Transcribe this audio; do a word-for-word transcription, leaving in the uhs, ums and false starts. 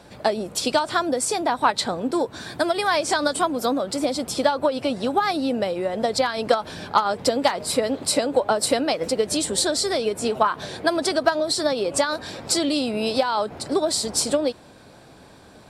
呃，以提高他们的现代化程度。那么另外一项呢，川普总统之前是提到过一个一万亿美元的这样一个呃整改全全国呃全美的这个基础设施的一个计划。那么这个办公室呢，也将致力于要落实其中的。